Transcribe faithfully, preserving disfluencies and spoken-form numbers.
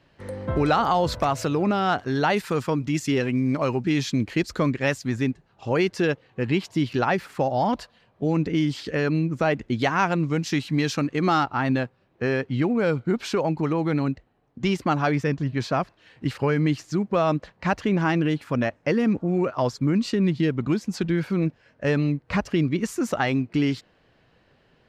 Hola aus Barcelona, live vom diesjährigen Europäischen Krebskongress. Wir sind heute richtig live vor Ort und ich ähm, seit Jahren wünsche ich mir schon immer eine äh, junge, hübsche Onkologin und diesmal habe ich es endlich geschafft. Ich freue mich super, Katrin Heinrich von der L M U aus München hier begrüßen zu dürfen. Ähm, Katrin, wie ist es eigentlich,